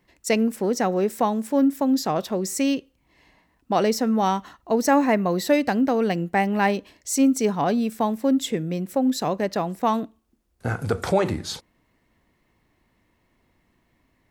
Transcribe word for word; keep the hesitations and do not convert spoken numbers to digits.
政府就會放寬封鎖措施。莫里遜話，澳洲係無需等到零病例先至可以放寬全面封鎖嘅狀況。Uh, the point is